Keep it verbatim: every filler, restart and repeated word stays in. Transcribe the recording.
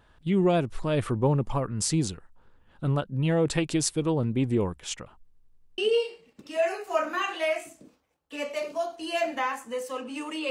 You write a play for Bonaparte and Caesar, and let Nero take his fiddle and be the orchestra. Y quiero informarles que tengo tiendas de Sol Beauty